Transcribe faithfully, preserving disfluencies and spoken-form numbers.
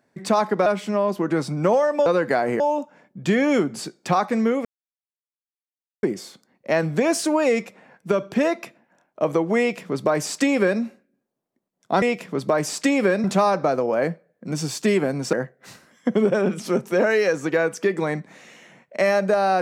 talk about professionals. We're just normal. Other guy here. Dudes talking movies. And this week, the pick of the week was by Steven. On week was by Steven. Todd, by the way. And this is Steven. This there. There he is, the guy that's giggling. And uh